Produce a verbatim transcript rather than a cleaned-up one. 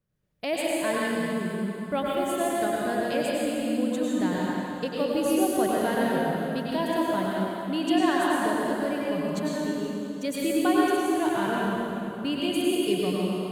S I U professor doctor S P Mujumdar ଏକ ବିଶ୍ୱ ପରିବାରର ବିକାଶ ପାଇଁ ନିଜର ଆଶା ବ୍ୟକ୍ତ କରି କହିଛନ୍ତି ଯେ ସିପାହୀ ଶିବିର ଆରମ୍ଭ ବିଦେଶୀ ଏବଂ